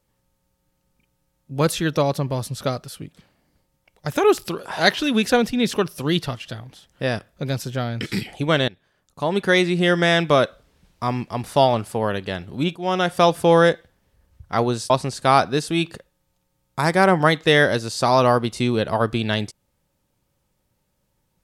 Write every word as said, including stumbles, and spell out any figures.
What's your thoughts on Boston Scott this week? I thought it was th- actually week seventeen. He scored three touchdowns. Yeah, against the Giants. He went in. Call me crazy here, man, but I'm I'm falling for it again. Week one, I fell for it. I was Boston Scott. This week, I got him right there as a solid R B two at R B nineteen.